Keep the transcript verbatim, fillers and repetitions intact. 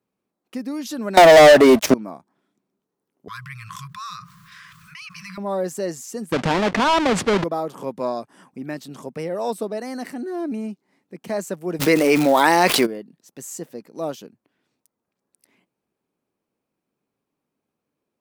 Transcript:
Kedushin, we're not allowed to eat truma. Why bring in chuppah? Maybe the Gemara says, since the Tanna Kama spoke about chuppah, we mentioned chuppah here also, but Eina Chanami, the kesef would have been a more accurate, specific lashon.